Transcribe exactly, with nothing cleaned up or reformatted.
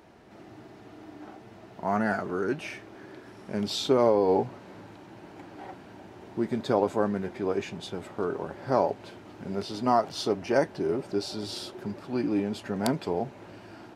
on average, and so we can tell if our manipulations have hurt or helped. And this is not subjective, this is completely instrumental.